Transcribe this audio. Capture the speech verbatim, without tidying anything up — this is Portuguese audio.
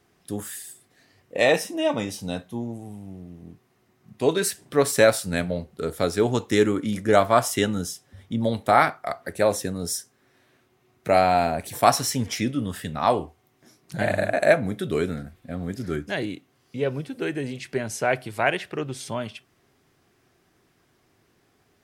tu é cinema isso, né? Tu todo esse processo, né, fazer o roteiro e gravar cenas e montar aquelas cenas para que faça sentido no final, é, é muito doido, né? É muito doido. Não, e, e é muito doido a gente pensar que várias produções, tipo,